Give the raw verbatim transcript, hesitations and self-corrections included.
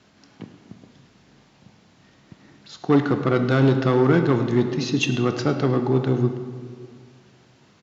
Сколько продали таурегов две тысячи двадцатого года в